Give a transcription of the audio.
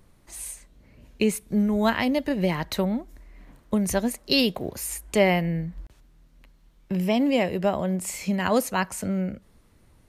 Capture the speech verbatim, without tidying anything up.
Das ist nur eine Bewertung unseres Egos, denn wenn wir über uns hinauswachsen